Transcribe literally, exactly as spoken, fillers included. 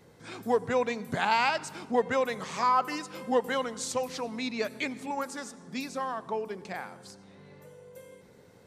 We're building bags. We're building hobbies. We're building social media influences. These are our golden calves.